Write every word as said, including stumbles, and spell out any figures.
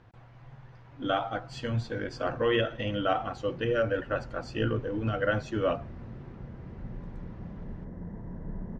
La acción se desarrolla en la azotea del rascacielos de una gran ciudad.